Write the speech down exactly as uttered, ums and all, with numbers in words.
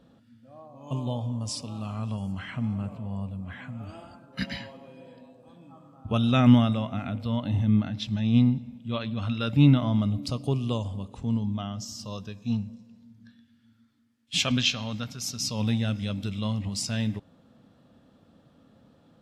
اللهم صل على محمد وآل محمد واللعن على أعدائهم أجمعين. يا أيها الذين آمنوا اتقوا الله وكونوا مع الصادقين. شب شهادت سه ساله ابی عبدالله الحسین